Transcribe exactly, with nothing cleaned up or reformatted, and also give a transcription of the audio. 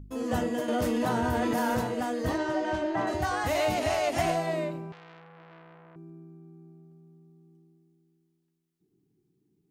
La la la la la la la la la. Hey hey hey.